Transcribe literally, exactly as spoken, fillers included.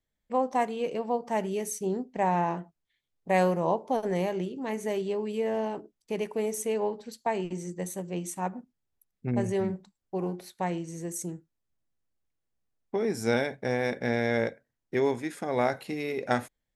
Voltaria, eu voltaria sim para para a Europa, né, ali, mas aí eu ia querer conhecer outros países dessa vez, sabe? Fazer um Uhum. tour por outros países assim. Pois é, é, é, eu ouvi falar que a